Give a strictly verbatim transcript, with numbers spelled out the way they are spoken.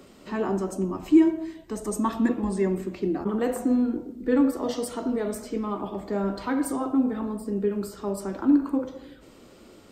Teilansatz Nummer vier, das das Mach mit Museum für Kinder. Und im letzten Bildungsausschuss hatten wir das Thema auch auf der Tagesordnung. Wir haben uns den Bildungshaushalt angeguckt.